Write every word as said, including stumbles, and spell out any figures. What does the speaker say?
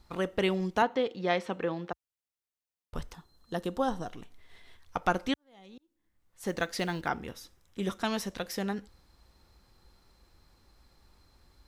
repreguntate y a esa pregunta respuesta, la que puedas darle. A partir de ahí se traccionan cambios. Y los cambios se traccionan